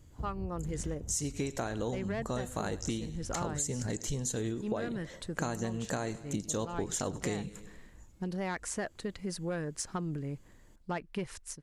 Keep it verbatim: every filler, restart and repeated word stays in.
司機大佬，唔該快啲，頭先喺天水圍嘉欣街跌咗部手機。And they accepted his words humbly, like gifts.